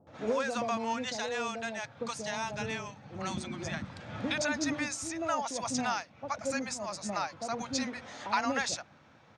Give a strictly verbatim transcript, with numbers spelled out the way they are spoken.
uwezo ambao ameonyesha leo ndani ya kikosi cha Yanga leo unauzungumziaje? Ndio Nchimbi sina wasiwasi naye. Mpaka sasa mimi sina wasiwasi naye kwa sababu Nchimbi anaonyesha